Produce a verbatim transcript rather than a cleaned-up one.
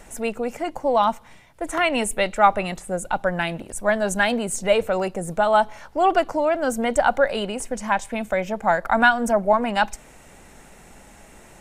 This week we could cool off the tiniest bit, dropping into those upper nineties. We're in those nineties today for Lake Isabella, a little bit cooler in those mid to upper eighties for Tehachapi and Fraser Park. Our mountains are warming up.